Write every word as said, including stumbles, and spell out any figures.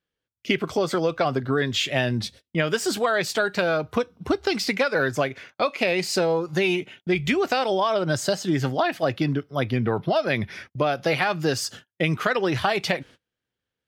keep a closer look on the Grinch. And, you know, this is where I start to put put things together. It's like, okay, so they they do without a lot of the necessities of life, like in, like indoor plumbing, but they have this incredibly high tech